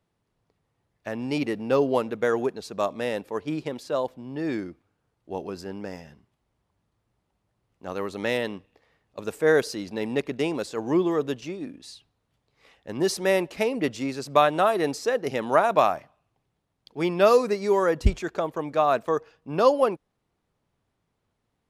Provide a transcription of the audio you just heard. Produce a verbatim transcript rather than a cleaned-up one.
and needed no one to bear witness about man, for He Himself knew what was in man. Now there was a man of the Pharisees named Nicodemus, a ruler of the Jews. And this man came to Jesus by night and said to Him, Rabbi, we know that you are a teacher come from God, for no one